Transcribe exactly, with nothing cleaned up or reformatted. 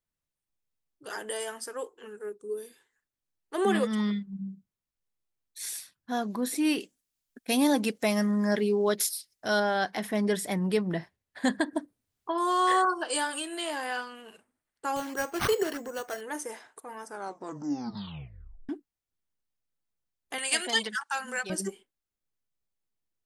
Gak ada yang seru menurut gue. Lo mau rewatch? Hmm. Ah, gue sih kayaknya lagi pengen nge-rewatch uh, Avengers Endgame dah. Oh, yang ini ya, yang tahun berapa sih? dua ribu delapan belas ya? Kalau nggak salah. Aduh. Endgame tuh yang tahun berapa sih?